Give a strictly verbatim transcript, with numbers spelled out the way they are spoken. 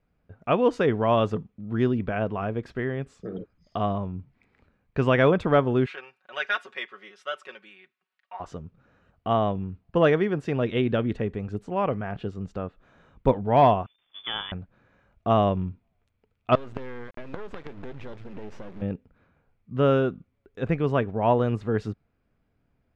I will say Raw is a really bad live experience. Mm-hmm. Um, because like I went to Revolution and like that's a pay per view, so that's gonna be awesome. Um, but like I've even seen like A E W tapings. It's a lot of matches and stuff. But Raw, um, I was there and there was like a good Judgment Day segment. The I think it was like Rollins versus